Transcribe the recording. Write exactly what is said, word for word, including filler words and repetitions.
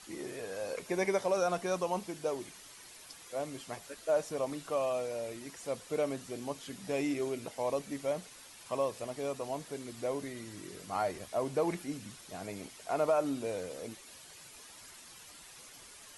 كده كده خلاص انا كده ضمنت الدوري، فاهم؟ مش محتاج بقى سيراميكا يكسب بيراميدز الماتش الجاي والحوارات دي، فاهم؟ خلاص انا كده ضمنت ان الدوري معايا او الدوري في ايدي، يعني انا بقى ال-